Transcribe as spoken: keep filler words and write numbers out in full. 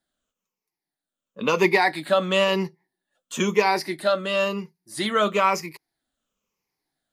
Another guy could come in. Two guys could come in. Zero guys could come in.